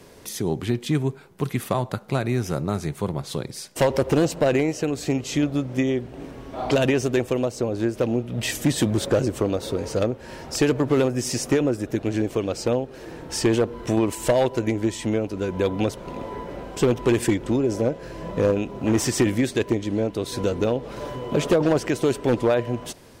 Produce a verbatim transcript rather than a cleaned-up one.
seu objetivo porque falta clareza nas informações. Falta transparência no sentido de clareza da informação. Às vezes está muito difícil buscar as informações, sabe? Seja por problemas de sistemas de tecnologia da informação, seja por falta de investimento de, de algumas, principalmente prefeituras, né? É, nesse serviço de atendimento ao cidadão. Mas tem algumas questões pontuais.